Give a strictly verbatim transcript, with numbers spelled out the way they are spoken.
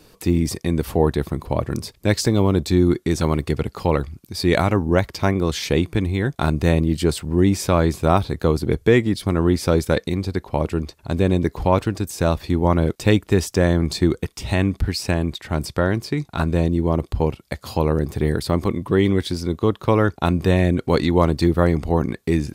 these in the four different quadrants. Next thing I want to do is I want to give it a color. So you add a rectangle shape in here, and then you just resize that. It goes a bit big. You just want to resize that into the quadrant, and then in the quadrant itself you want to take this down to a ten percent transparency, and then you want to put a color into there. So I'm putting green, which is a good color, and then what you want to do, very important, is